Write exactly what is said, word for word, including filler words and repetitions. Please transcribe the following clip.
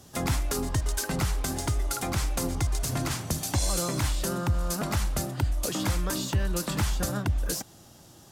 آرامشم، هاشم مشل و چشم